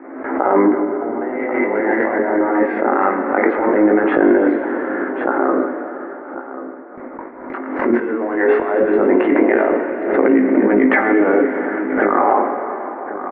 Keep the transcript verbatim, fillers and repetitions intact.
Um, um, I guess one thing to mention is, um, um, visible on your slide, there's nothing keeping it up. So when you when you turn the